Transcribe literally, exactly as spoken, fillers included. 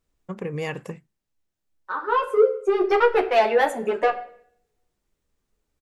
¿no? Premiarte. Ajá, sí, sí, yo creo que te ayuda a sentirte